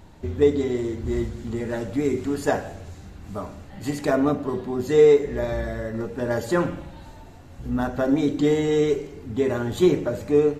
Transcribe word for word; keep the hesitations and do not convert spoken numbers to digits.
Les, les, les radios et tout ça. Bon, jusqu'à me proposer l'opération, ma famille était dérangée parce que